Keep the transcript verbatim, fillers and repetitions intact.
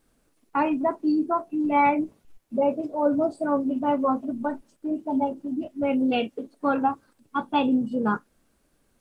is a piece of land that is almost surrounded by water but still connected with mainland. It's called a, a peninsula.